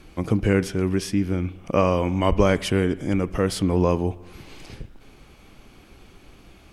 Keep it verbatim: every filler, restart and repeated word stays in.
compared to receiving uh, my black shirt in a personal level.